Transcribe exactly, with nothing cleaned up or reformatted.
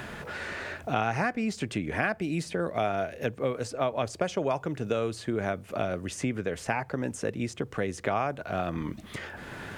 Uh, happy Easter to you. Happy Easter. Uh, a, a, a special welcome to those who have uh, received their sacraments at Easter. Praise God. Um,